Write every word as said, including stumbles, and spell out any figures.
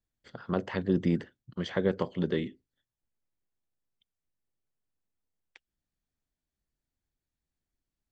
فعملت حاجة جديدة مش حاجة تقليدية.